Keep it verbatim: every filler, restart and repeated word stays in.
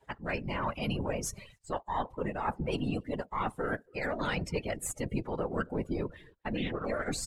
right now anyways, so I'll put it off. Maybe you could offer airline tickets to people that work with you. I mean, there are